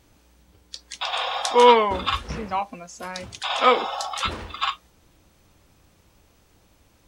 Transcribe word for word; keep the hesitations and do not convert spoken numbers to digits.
Oh, he's off on the side. Oh.